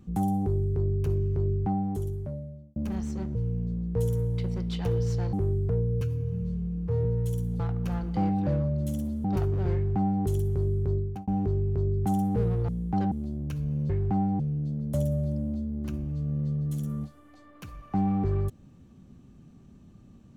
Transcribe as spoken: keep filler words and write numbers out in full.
Message to the chosen. Not rendezvous. Butler. The